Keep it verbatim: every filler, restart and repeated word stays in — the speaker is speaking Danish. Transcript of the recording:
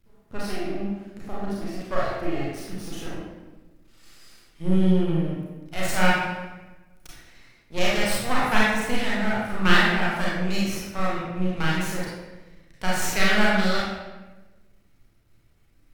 på scenen, forholdsmæssigt før det er civilisation? Hmm, altså, ja, jeg tror faktisk, det handler for mig i hvert fald mest om mit mindset. Der skal være noget